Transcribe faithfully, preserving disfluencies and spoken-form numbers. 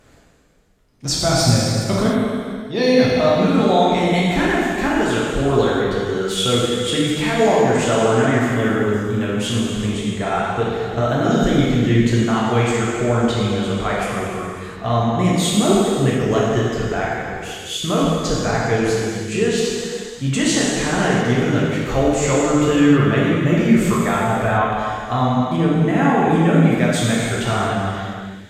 That's fascinating. Okay. Yeah, yeah. Uh, moving along, and, and kind of kind of as a corollary to this, so so you've cataloged your seller. Now you're familiar with, you know, some of the things you've got. But uh, another thing you can do to not waste your quarantine as a pipe smoker, um, man, smoke neglected tobaccos. Smoke tobaccos that you just you just have kind of given a cold shoulder to, or maybe maybe you've forgotten about. Um, you know, now you know you've got some extra time.